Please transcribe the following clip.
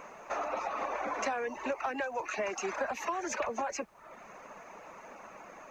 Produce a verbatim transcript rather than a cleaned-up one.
Darren, look, I know what Claire did, but her father's got a right to...